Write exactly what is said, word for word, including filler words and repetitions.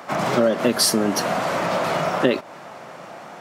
Alright, excellent. Hey.